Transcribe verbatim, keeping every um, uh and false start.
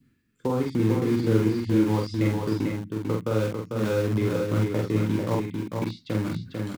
Forest Military Service was sent to prepare the development facility of East Germany.